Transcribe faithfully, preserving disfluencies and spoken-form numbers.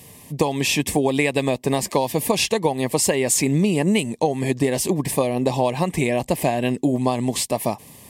De tjugotvå ledamöterna ska för första gången få säga sin mening om hur deras ordförande har hanterat affären Omar Mustafa.